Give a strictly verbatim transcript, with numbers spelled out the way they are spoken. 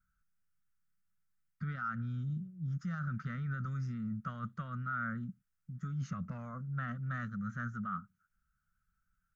对呀，你一件很便宜的东西到到那儿就一小包儿卖卖可能三四磅。